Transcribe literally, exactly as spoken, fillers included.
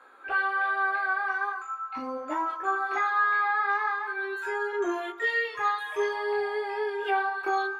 콜라콜라 숨을 기다 쓰여